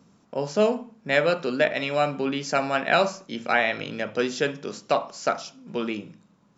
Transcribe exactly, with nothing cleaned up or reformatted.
Also, never to let anyone bully someone else if I am in a position to stop such bullying.